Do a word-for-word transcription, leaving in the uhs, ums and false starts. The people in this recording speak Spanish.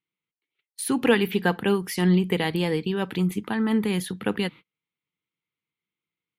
Su prolífica producción literaria deriva principalmente de su propia